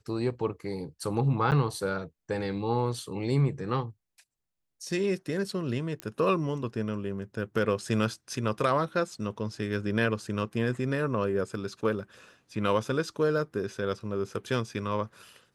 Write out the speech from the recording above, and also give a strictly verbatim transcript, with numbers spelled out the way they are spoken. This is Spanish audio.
estudio porque somos humanos, o sea, tenemos un límite, ¿no? Sí, tienes un límite, todo el mundo tiene un límite, pero si no es, si no trabajas, no consigues dinero, si no tienes dinero, no irás a la escuela, si no vas a la escuela, te serás una decepción, si no va-